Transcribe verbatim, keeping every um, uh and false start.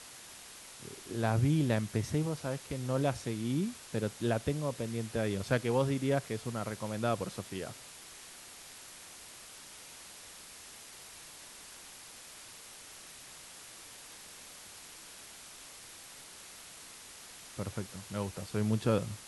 La vi, la empecé y vos sabés que no la seguí, pero la tengo pendiente ahí. O sea que vos dirías que es una recomendada por Sofía. Perfecto, me gusta. Soy mucho,